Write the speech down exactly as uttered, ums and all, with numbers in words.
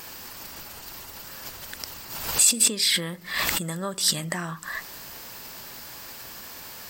吸气时，你能够体验到